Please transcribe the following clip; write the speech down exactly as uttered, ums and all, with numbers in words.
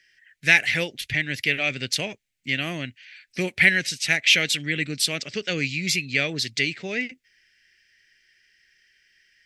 that helped Penrith get over the top, you know, and thought Penrith's attack showed some really good signs. I thought they were using Yeo as a decoy.